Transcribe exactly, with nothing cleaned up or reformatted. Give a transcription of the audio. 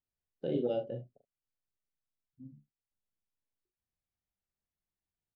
सही बात है।